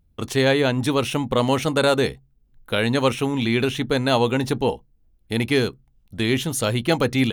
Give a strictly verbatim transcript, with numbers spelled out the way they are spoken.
തുടർച്ചയായി അഞ്ച് വർഷം പ്രമോഷൻ തരാതെ കഴിഞ്ഞ വർഷവും ലീഡർഷിപ്പ് എന്നെ അവഗണിച്ചപ്പോ എനിക്ക് ദേഷ്യം സഹിക്കാൻ പറ്റിയില്ല.